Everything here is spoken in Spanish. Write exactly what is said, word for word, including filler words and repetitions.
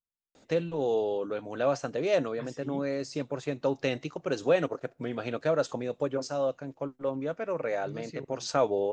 lo, lo emula bastante bien. Obviamente no ¿Así? es cien por ciento auténtico, pero es bueno, porque me imagino que habrás comido pollo asado acá en Colombia, pero realmente por Demasiado. sabor